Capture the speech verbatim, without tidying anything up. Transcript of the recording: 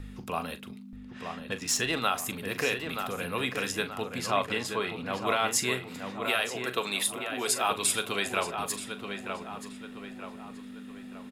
tú planétu. Medzi sedemnástimi dekrétmi, ktoré nový prezident podpísal v deň svojej inaugurácie, je aj opätovný vstup ú es á do Svetovej zdravotníckej.